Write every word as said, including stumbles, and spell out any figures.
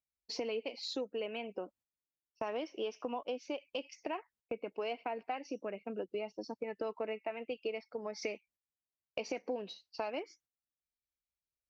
se le dice suplemento, ¿sabes? Y es como ese extra que te puede faltar si, por ejemplo, tú ya estás haciendo todo correctamente y quieres como ese, ese punch, ¿sabes?